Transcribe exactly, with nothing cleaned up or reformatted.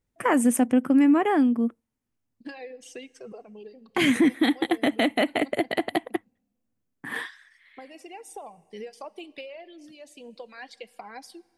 Casa só pra comer morango. Ah, eu sei que você adora morango, por isso que eu amo morango. Mas aí seria só, entendeu? Só temperos e assim, um tomate que é fácil.